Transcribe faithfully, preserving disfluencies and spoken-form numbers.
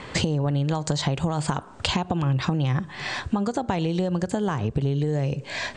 โอเควันนี้เราจะใช้โทรศัพท์แค่ประมาณเท่านี้มันก็จะไปเรื่อยๆมันก็จะไหลไปเรื่อย